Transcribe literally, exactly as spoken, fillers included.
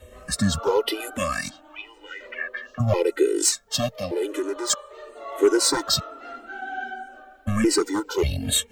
This is brought to you by Eroticas. Check the link in the description for the sex of your dreams.